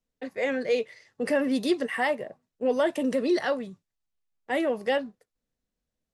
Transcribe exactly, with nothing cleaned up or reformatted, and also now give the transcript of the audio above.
عارف يعمل ايه، وكان بيجيب الحاجة، والله كان جميل قوي. ايوه بجد.